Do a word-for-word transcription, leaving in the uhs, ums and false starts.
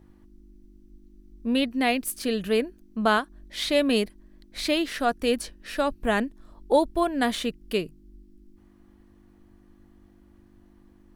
midnights children বা শেমএর সেই সতেজ সপ্রাণ ঔপন্যাসিককে